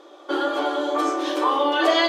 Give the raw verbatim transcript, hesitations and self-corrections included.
All